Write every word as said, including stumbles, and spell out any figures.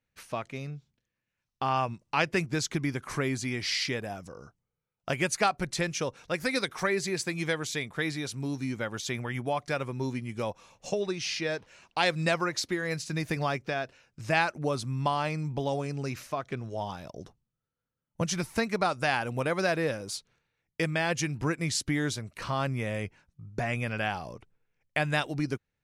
fucking. Um, I think this could be the craziest shit ever. Like, it's got potential. Like, think of the craziest thing you've ever seen, craziest movie you've ever seen, where you walked out of a movie and you go, holy shit, I have never experienced anything like that. That was mind-blowingly fucking wild. I want you to think about that, and whatever that is, imagine Britney Spears and Kanye banging it out. And that will be the